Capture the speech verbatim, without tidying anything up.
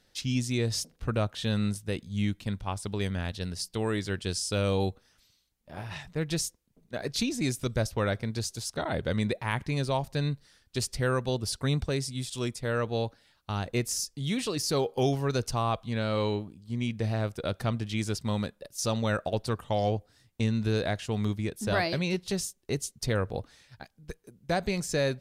cheesiest productions that you can possibly imagine. The stories are just so, uh, they're just, uh, cheesy is the best word I can just describe. I mean, the acting is often just terrible. The screenplay is usually terrible. Uh, it's usually so over the top, you know, you need to have a come to Jesus moment somewhere, altar call in the actual movie itself. Right. I mean, it just, it's terrible. That being said,